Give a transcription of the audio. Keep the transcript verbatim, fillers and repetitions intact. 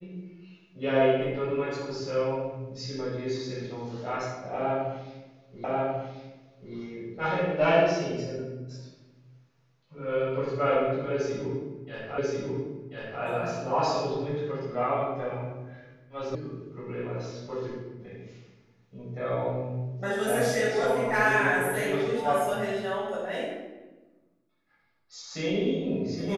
E aí tem toda uma discussão em cima disso, se eles vão votar, se dá. E na realidade, assim, sendo uh, Portugal é muito Brasil, Brasil. Uh, nós somos muito Portugal, então nós problemas portugueses. Então, Mas você essa chegou a só uma ficar breve sem luz na sua região também? Sim, sim.